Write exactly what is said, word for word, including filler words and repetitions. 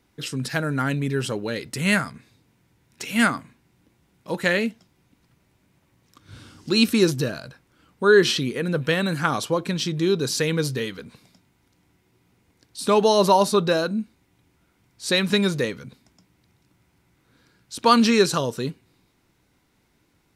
It's from ten or nine meters away. Damn. Damn. Okay. Leafy is dead. Where is she? In an abandoned house. What can she do? The same as David. Snowball is also dead. Same thing as David. Spongy is healthy.